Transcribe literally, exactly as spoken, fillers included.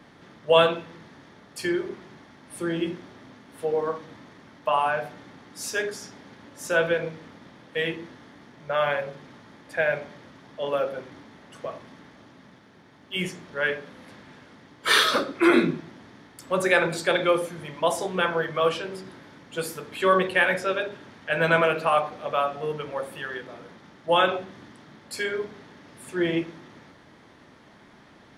One, two, three, four, five, six, seven, eight, nine, ten, eleven, twelve. Easy, right? Once again, I'm just going to go through the muscle memory motions, just the pure mechanics of it, and then I'm going to talk about a little bit more theory about it. One, two, three,